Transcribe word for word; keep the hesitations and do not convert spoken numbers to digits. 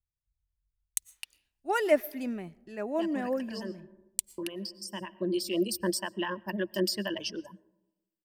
La col·lecta dels endocuments serà condició indispensable per a l'obtenció de l'ajuda.